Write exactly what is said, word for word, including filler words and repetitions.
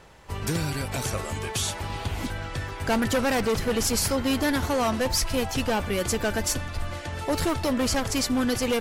და არა ახალ ამბებს. გამარჯობა რადიო თბილისის სტუდიიდან ახალ ამბებს ქეთი გაბრიაძე გაგაცნობთ. ოთხი ოქტომბრის აქციის მონაწილე